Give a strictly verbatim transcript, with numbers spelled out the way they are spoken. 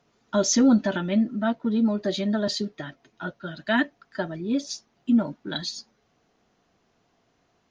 Al seu enterrament va acudir molta gent de la ciutat, el clergat, cavallers i nobles.